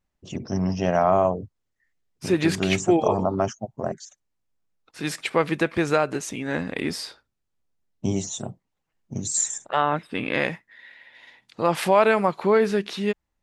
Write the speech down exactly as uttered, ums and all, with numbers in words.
tipo, no geral, e Você diz que, tudo isso torna tipo, mais complexo. você diz que, tipo, a vida é pesada, assim, né? É isso? Isso, isso. Ah, sim, é. Lá fora é uma coisa aqui.